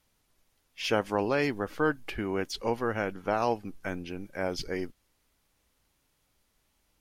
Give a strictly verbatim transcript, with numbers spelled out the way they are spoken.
Chevrolet referred to its overhead valve engine as a